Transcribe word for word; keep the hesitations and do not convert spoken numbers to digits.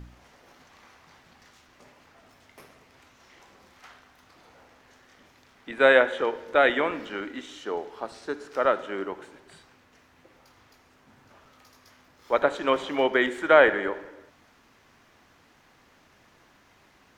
イザヤ書だいよんじゅういっ章はち節からじゅうろく節。私のしもべイスラエルよ、